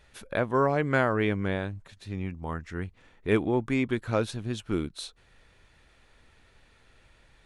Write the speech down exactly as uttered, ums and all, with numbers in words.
If ever I marry a man," continued Marjorie, "it will be because of his boots."